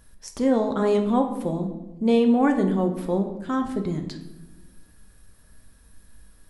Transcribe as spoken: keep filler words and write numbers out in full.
Still, I am hopeful, nay, more than hopeful, confident.